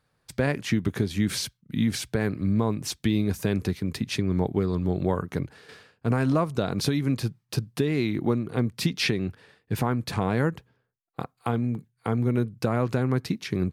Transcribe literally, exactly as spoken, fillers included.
respect you because you've you've spent months being authentic and teaching them what will and won't work. And and I love that. And so even to today, when I'm teaching, if I'm tired, I'm I'm going to dial down my teaching